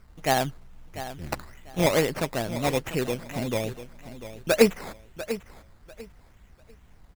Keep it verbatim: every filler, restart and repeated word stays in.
Go, go. Yeah, it's like a meditative kind of. But it's, but it's.